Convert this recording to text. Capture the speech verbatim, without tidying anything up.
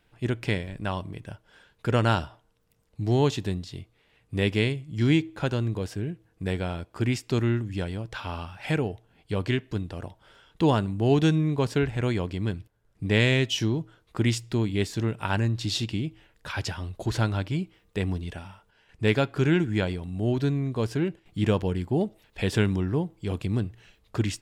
이렇게 나옵니다. 그러나 무엇이든지 내게 유익하던 것을 내가 그리스도를 위하여 다 해로 여길 뿐더러 또한 모든 것을 해로 여김은 내 주 그리스도 예수를 아는 지식이 가장 고상하기 때문이라. 내가 그를 위하여 모든 것을 잃어버리고 배설물로 여김은 그리스도